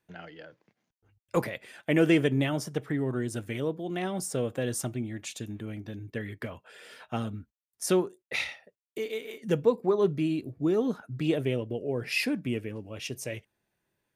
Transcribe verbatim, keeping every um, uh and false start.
out yet. Okay. I know they've announced that the pre-order is available now, so if that is something you're interested in doing, then there you go. Um, so i i the book will be will be available or should be available, I should say,